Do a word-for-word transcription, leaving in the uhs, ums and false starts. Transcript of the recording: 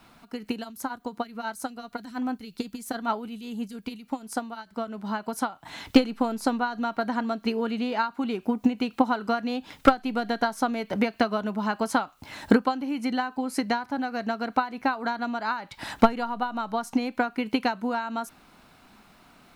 कृति लम्सारको परिवारसँग प्रधानमन्त्री केपी शर्मा ओलीले हिजो टेलिफोन संवाद गर्नुभएको छ। टेलिफोन संवादमा प्रधानमन्त्री ओलीले आफूले कूटनीतिक पहल गर्ने प्रतिबद्धता समेत व्यक्त गर्नुभएको छ। रूपन्देही जिल्लाको सिद्धार्थनगर नगरपालिका वडा नम्बर आठ भैरहवामा बस्ने प्रकृतिका बुवा आमा